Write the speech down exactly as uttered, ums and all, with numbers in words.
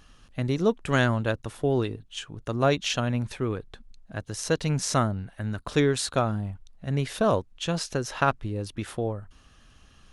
And he looked round at the foliage, with the light shining through it, at the setting sun and the clear sky, and he felt just as happy as before.